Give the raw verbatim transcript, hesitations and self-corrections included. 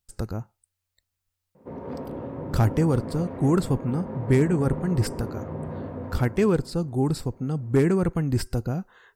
असतं का? खाटेवरचं गोड स्वप्न बेडवर पण दिसतं का? खाटेवरचं गोड स्वप्न बेडवर पण दिसतं का?